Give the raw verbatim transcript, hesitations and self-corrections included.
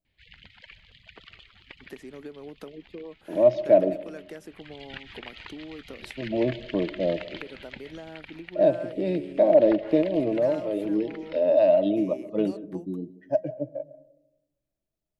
Sino que me gusta mucho Oscar, la película que hace como, como actúa y todo eso. Molto, certo. Pero también la película eh, perché, cara, il che uno no, in inglese, eh, la lingua, prende